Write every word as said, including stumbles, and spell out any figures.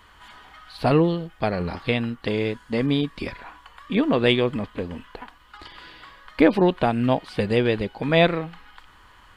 Salud para la gente de mi tierra. Y uno de ellos nos pregunta: ¿qué fruta no se debe de comer?